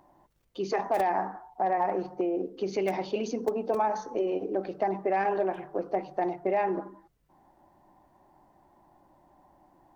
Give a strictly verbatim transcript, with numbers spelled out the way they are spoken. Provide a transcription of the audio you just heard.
quizás para, para este, que se les agilice un poquito más eh, lo que están esperando, las respuestas que están esperando.